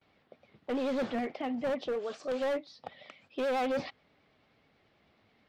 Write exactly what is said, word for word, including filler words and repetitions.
And these are dirt tag darts or whistler darts. Here I just